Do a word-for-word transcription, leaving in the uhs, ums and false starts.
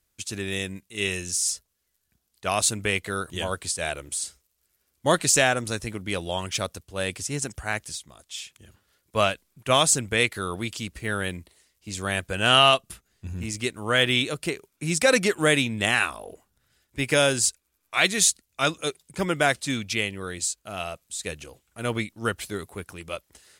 interested in is Dawson Baker, yeah. Marcus Adams. Marcus Adams, I think, would be a long shot to play because he hasn't practiced much. Yeah. But Dawson Baker, we keep hearing he's ramping up, mm-hmm. he's getting ready. Okay, he's got to get ready now because I just I uh, coming back to January's uh, schedule. I know we ripped through it quickly, but